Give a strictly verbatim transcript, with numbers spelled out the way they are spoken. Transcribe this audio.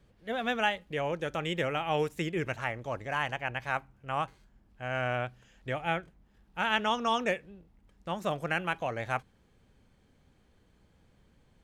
ไม่ไม่เป็นไรเดี๋ยวเดี๋ยวตอนนี้เดี๋ยวเราเอาซีนอื่นมาถ่ายกันก่อนก็ได้นะกันนะครับเนาะเออเดี๋ยวเอาอ่าน้องน้องเดี๋ยวน้องสองคนนั้นมาก่อนเลยครับ